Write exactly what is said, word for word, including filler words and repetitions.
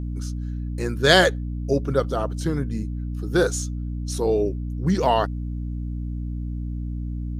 And that opened up the opportunity for this. So we are